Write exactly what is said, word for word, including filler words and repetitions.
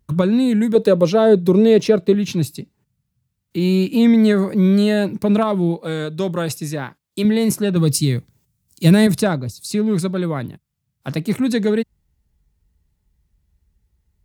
Больные любят и обожают дурные черты личности. И им не, не по нраву э, добрая стезя. Им лень следовать ею. И она им в тягость, в силу их заболевания. О таких людях говорить